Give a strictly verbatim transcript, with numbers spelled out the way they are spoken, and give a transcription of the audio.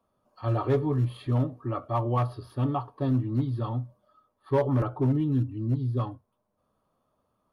À la Révolution, la paroisse Saint-Martin du Nizan forme la commune du Nizan.